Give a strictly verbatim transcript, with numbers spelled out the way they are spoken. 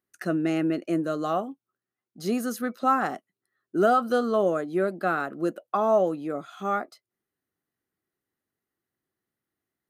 commandment in the law? Jesus replied, love the Lord your God with all your heart,